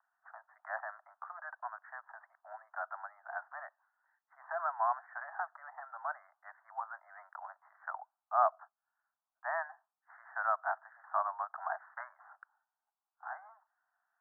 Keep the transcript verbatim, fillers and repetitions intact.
trying to get him included on the trip since he only got the money last minute. She said my mom shouldn't have given him the money if he wasn't even going to show up. Then she showed up after she saw the look on my face. I